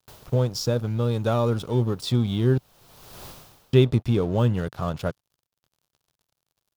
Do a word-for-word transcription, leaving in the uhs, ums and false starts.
point seven million dollars over two years. J P P a one-year contract.